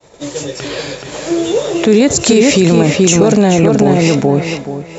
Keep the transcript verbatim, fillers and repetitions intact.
турецкие фильмы черная любовь